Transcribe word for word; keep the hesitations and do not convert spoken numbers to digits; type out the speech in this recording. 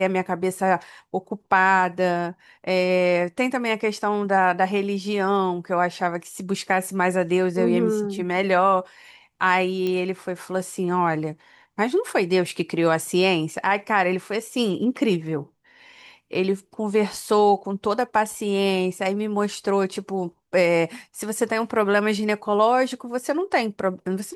a minha cabeça ocupada. É, tem também a questão da, da religião, que eu achava que se buscasse mais a Deus eu ia me sentir Uhum. melhor. Aí ele foi e falou assim: Olha, mas não foi Deus que criou a ciência? Ai, cara, ele foi assim, incrível. Ele conversou com toda a paciência, aí me mostrou, tipo, é, se você tem um problema ginecológico, você não tem problema.